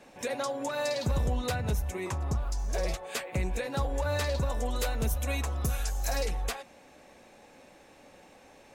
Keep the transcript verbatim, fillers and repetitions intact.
Entrena way, va rolar na street. Ey, entrena way, va rolar na street. Ey.